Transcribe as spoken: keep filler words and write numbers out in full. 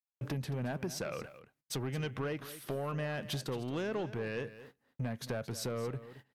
into an episode. So we're going to break format just a little bit next episode